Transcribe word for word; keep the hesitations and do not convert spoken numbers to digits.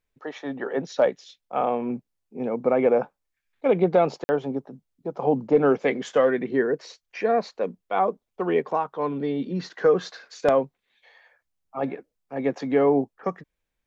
appreciated your insights. Um, you know, but I gotta gotta get downstairs and get the get the whole dinner thing started here. It's just about three o'clock on the East Coast, so I get I get to go cook